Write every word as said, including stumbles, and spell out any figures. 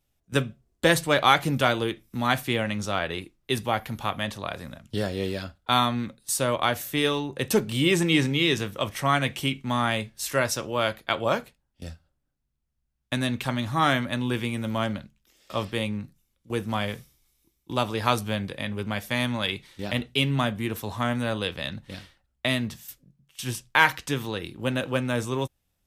the best way I can dilute my fear and anxiety is by compartmentalizing them. Yeah, yeah, yeah. Um, so I feel it took years and years and years of, of trying to keep my stress at work at work. Yeah. And then coming home and living in the moment of being with my lovely husband and with my family yeah. and in my beautiful home that I live in. Yeah. And f- just actively, when when those little